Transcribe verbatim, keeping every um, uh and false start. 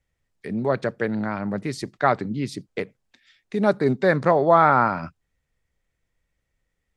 เห็นว่าจะเป็นงานวันที่สิบเก้าถึงยี่สิบเอ็ดที่น่าตื่นเต้นเพราะว่า